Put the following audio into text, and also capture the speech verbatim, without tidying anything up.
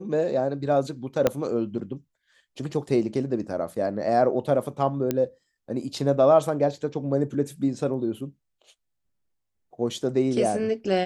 ve yani birazcık bu tarafımı öldürdüm. Çünkü çok tehlikeli de bir taraf. Yani eğer o tarafı tam böyle hani içine dalarsan gerçekten çok manipülatif bir insan oluyorsun. Hoş da değil yani. Kesinlikle.